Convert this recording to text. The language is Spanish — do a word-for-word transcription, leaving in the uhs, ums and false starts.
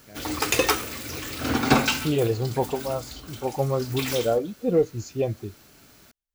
Sí, él es un poco más, un poco más vulnerable, pero eficiente.